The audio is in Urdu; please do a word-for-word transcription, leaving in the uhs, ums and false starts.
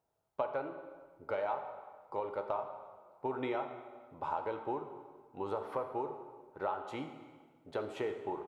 پٹن، گیا، کولکتہ، پورنیہ، بھاگلپور، مظفر پور، رانچی، جمشید پور۔